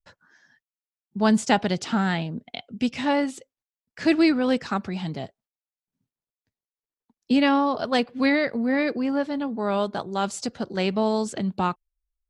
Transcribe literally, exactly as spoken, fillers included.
one step at a time, because could we really comprehend it? You know, like we're, we're, we live in a world that loves to put labels and boxes